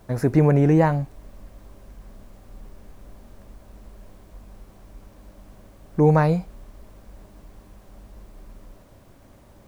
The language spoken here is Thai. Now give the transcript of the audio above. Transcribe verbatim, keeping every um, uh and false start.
หนังสือพิมพ์วันนี้หรือยังรู้ไหม